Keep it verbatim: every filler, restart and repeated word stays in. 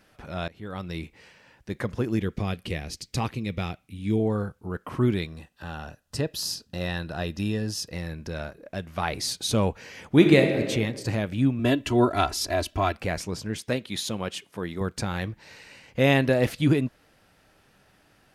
uh, here on the the Complete Leader podcast, talking about your recruiting uh, tips and ideas and uh, advice. So we get a chance to have you mentor us as podcast listeners. Thank you so much for your time. And uh, if you